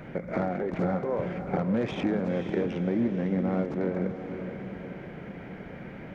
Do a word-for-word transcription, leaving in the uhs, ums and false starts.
I, I, I missed you in it as an evening, and I've uh,